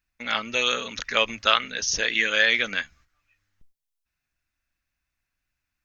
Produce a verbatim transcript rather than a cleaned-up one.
Andere und glauben dann, es sei ihre eigene.